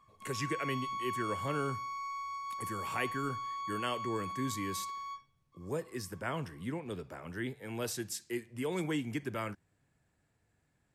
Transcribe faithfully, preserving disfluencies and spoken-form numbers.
because you could, I mean, if you're a hunter, if you're a hiker, you're an outdoor enthusiast, what is the boundary? You don't know the boundary unless it's, it, the only way you can get the boundary